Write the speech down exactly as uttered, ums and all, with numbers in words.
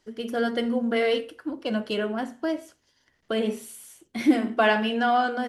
porque solo tengo un bebé y que como que no quiero más, pues, pues para mí no, no